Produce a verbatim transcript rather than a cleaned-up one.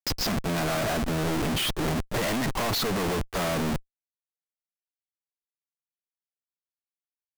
something that I, I've been really interested in. And the crossover with um,